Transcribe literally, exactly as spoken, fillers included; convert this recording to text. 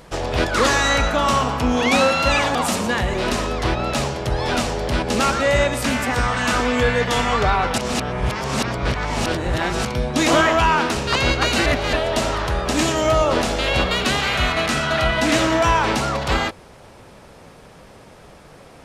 My baby's in town and we're really gonna rock. We gonna rock. We gonna roll. We gonna rock.